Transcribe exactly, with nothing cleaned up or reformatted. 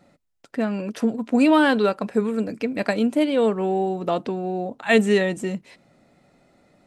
그냥 조- 보기만 해도 약간 배부른 느낌? 약간 인테리어로 나도 알지, 알지.